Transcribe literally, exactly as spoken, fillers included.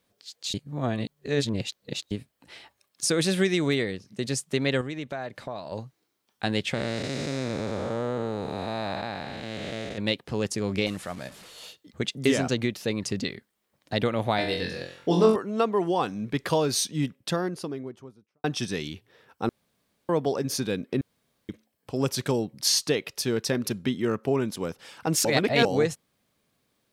So it was just really weird. They just they made a really bad call, and they tried to make political gain from it, which isn't yeah. a good thing to do. I don't know why they did it. Well, number, number one, because you turned something which was a tragedy and a horrible incident into a political stick to attempt to beat your opponents with. And second, yeah, with